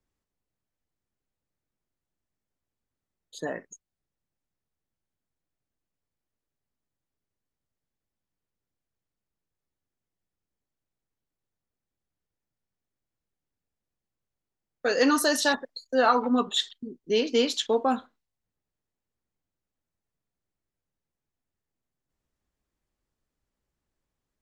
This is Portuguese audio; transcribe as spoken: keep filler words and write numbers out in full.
Certo. Eu não sei se já fizeste alguma pesquisa. Diz, diz, desculpa.